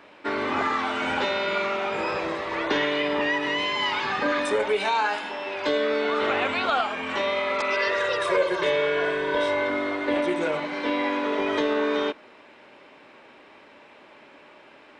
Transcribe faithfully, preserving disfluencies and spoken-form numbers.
For every high, for every low, for every, every low.